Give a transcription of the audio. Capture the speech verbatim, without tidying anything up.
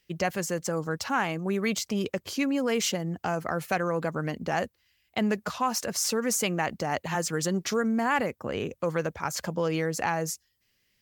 deficits over time, we reach the accumulation of our federal government debt, and the cost of servicing that debt has risen dramatically over the past couple of years as